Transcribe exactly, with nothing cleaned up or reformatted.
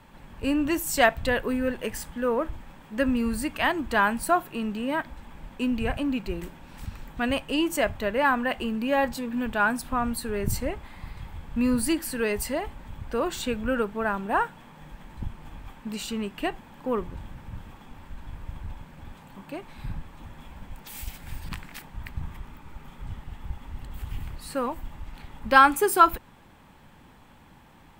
In this chapter, we will explore the music and dance of India, India in detail. মানে এই চ্যাপ্টারে আমরা ইন্ডিয়ার যে বিভিন্ন ডান্স ফর্মস রয়েছে, মিউজিকস রয়েছে, তো সেগুলোর উপর আমরা দৃষ্টি নিক্ষেপ করব। ওকে, সো dances of